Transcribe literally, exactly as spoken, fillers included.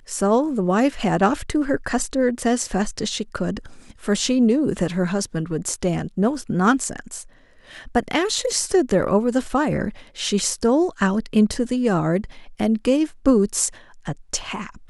So the wife had off to her custards as fast as she could, for she knew that her husband would stand no nonsense. But as she stood there over the fire, she stole out into the yard and gave Boots a tap.